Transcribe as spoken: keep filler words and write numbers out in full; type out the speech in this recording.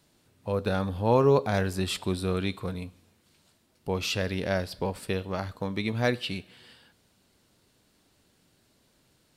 آدم‌ها رو ارزش گذاری کنیم با شریعت، با فقه و احکام. بگیم هر کی